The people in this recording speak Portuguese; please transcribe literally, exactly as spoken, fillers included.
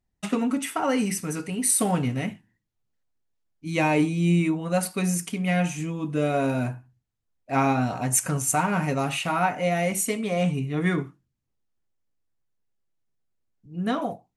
Acho que eu nunca te falei isso, mas eu tenho insônia, né? E aí, uma das coisas que me ajuda a, a descansar, a relaxar, é a S M R, já viu? Não.